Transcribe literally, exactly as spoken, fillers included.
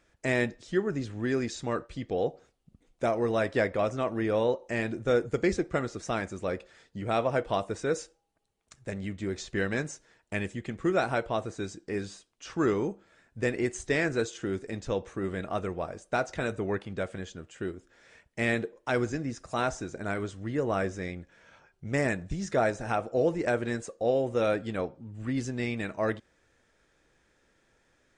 And here were these really smart people that were like, yeah, God's not real. And the, the basic premise of science is like, you have a hypothesis, then you do experiments. And if you can prove that hypothesis is true, then it stands as truth until proven otherwise. That's kind of the working definition of truth. And I was in these classes and I was realizing, man, these guys have all the evidence, all the, you know, reasoning and argument.